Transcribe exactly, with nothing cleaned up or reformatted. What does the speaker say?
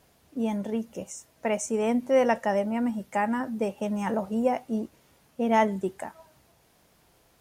y Enríquez, presidente de la Academia Mexicana de Genealogía y Heráldica.